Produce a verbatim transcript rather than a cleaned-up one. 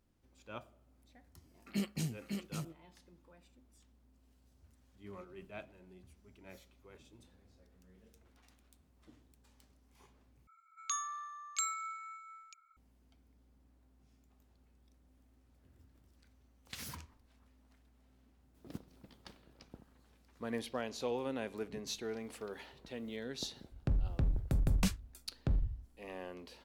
Stuff? Sure. Yeah. Stuff? And ask them questions. Do you want to read that, and then these, we can ask you questions? I guess I can read it. My name is Brian Sullivan. I've lived in Sterling for ten years. Um, and